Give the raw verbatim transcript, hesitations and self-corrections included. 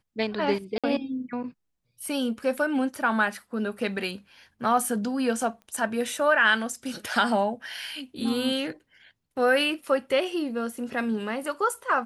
vendo o É, foi. desenho. Sim, porque foi muito traumático quando eu quebrei. Nossa, doía, eu só sabia chorar no hospital. Nossa. E foi, foi terrível, assim, pra mim. Mas eu gostava.